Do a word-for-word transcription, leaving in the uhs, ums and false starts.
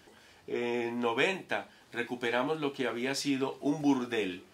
eh, noventa recuperamos lo que había sido un burdel.